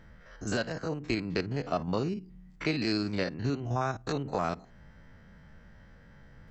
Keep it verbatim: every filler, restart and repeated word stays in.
giờ đã không tìm được nơi ở mới, cái Lưu nhận hương hoa ươm quả